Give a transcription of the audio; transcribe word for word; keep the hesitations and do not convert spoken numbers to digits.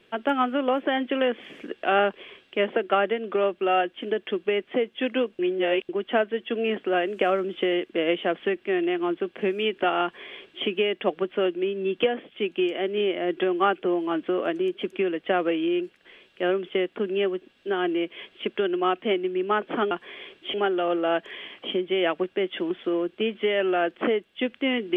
Atang anzu Los Angeles uh kesa Garden Grove la chinda thukbe che chuduk minya guchazu chungis la in gauramche be shapsek ne anzu phemi ta chige thokbucho mi nikas chigi ani donga to anzu ani chipkyu la chabai gauramche thunye na ne chipto ma pheni mi ma changa chima la shenje yakut pe chungsu dj la che chupte